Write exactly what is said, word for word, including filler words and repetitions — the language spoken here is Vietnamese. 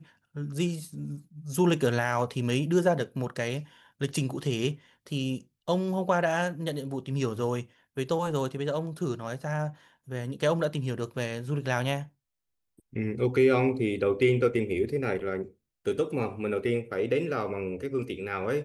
đi du lịch ở Lào thì mới đưa ra được một cái lịch trình cụ thể. Thì ông hôm qua đã nhận nhiệm vụ tìm hiểu rồi với tôi rồi, thì bây giờ ông thử nói ra về những cái ông đã tìm hiểu được về du lịch Lào nha. Ừ, ok ông, thì đầu tiên tôi tìm hiểu thế này là từ lúc mà mình đầu tiên phải đến Lào bằng cái phương tiện nào ấy.